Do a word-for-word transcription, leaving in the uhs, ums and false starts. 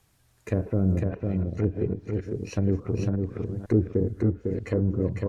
Cefn, cefn, brifyd, brifyd, llanywch, llanywch, dwyffyd, dwyffyd, cefngro,